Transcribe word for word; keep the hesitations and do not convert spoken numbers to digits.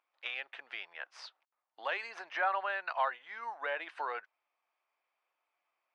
and convenience. Ladies and gentlemen, are you ready for a